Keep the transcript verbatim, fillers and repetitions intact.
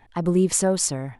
I believe so, sir.